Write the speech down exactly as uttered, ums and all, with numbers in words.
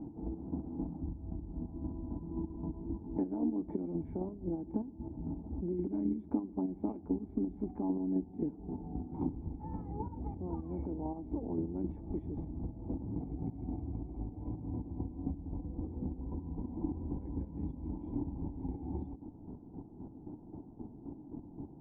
Neden bakıyorum şu an zaten? Bildiren yüz kampanyası akıllı sınırsız kablo net diyor. Neyse bazı oyundan çıkmışız.